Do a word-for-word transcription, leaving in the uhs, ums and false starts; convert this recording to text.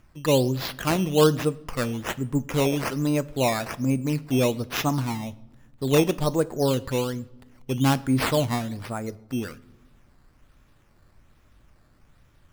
Those kind words of praise, the bouquets and the applause made me feel that somehow the way to public oratory would not be so hard as I had feared.